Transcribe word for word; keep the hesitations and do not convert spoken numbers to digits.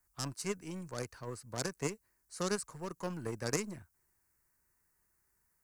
ᱟᱢ ᱪᱮᱫ ᱤᱧ ᱦᱳᱣᱟᱭᱤᱴ ᱦᱟᱣᱩᱥ ᱵᱟᱨᱮᱛᱮ ᱥᱚᱨᱮᱥ ᱠᱷᱚᱵᱚᱨ ᱠᱚᱢ ᱞᱟᱹᱭ ᱫᱟᱲᱮᱭᱟᱹᱧᱟ?